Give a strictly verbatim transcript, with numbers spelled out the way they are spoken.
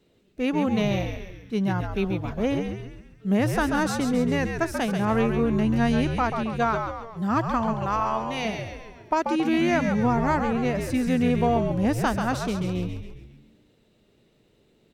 ပေးဖို့နဲ့ပညာပေးဖို့ပါပဲမဲဆန္ဒရှင်တွေနဲ့သက်ဆိုင်တာတွေကိုနိုင်ငံရေးပါတီကနားထောင်လာအောင်နဲ့ပါတီတွေရဲ့မူဝါဒတွေနဲ့အစီအစဉ်တွေပေါ်မဲဆန္ဒရှင်တွေ